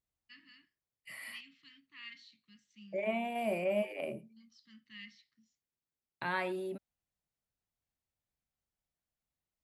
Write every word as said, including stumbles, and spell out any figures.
Aham. Meio fantástico, assim. É, é. Mundos fantásticos. Aí